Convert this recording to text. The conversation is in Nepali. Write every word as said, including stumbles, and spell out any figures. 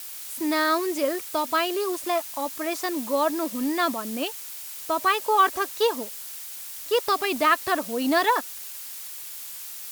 स्नाउन्जेल, तपाईँले उसलाई अपरेसन गर्नुहुन्न भन्ने तपाईँको अर्थ के हो? के तपाईँ डाक्टर होइन र?